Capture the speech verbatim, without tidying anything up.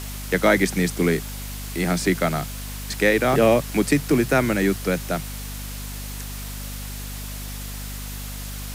Ja kaikista niistä tuli ihan sikana skeidaa. Mut sit tuli tämmönen juttu, että